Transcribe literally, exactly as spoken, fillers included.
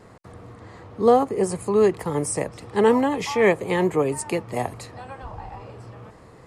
Love is a fluid concept, and I'm not sure if androids get that.